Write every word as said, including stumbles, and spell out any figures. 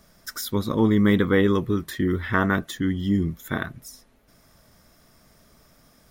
Disc was only made available to Hannah two Yume fans.